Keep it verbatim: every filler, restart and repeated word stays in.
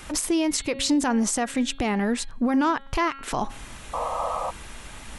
The inscriptions on the suffrage banners were not tactful.